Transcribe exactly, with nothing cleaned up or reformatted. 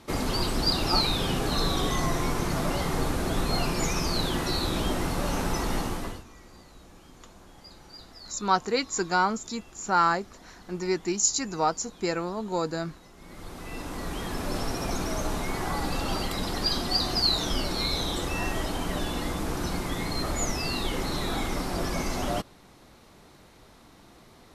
Смотреть цыганский сайт две тысячи двадцать первого года.